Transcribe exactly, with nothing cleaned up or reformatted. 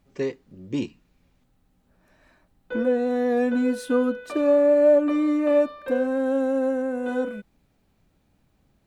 B. Pleni so cieli e terra.